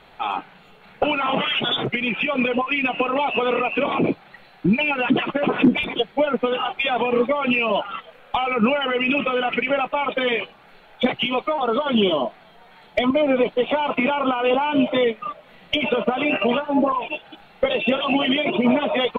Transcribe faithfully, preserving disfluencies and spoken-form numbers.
Una buena definición de Molina por bajo del rastrón. Nada que hacer el esfuerzo de Matías Borgoño. A los nueve minutos de la primera parte se equivocó Borgoño. En vez de despejar, tirarla adelante, hizo salir jugando, presionó muy bien Gimnasia.